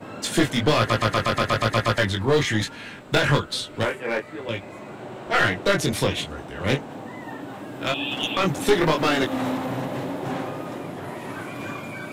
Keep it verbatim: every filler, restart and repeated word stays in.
It's fifty bucks, bags of groceries. That hurts, right? And I feel like, all right, that's inflation right there, right? Uh, I'm thinking about buying a